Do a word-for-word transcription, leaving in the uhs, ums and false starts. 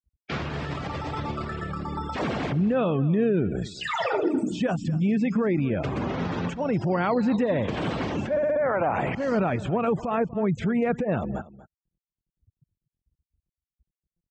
No news. Just music radio. twenty-four hours a day. Paradise. Paradise one oh five point three F M.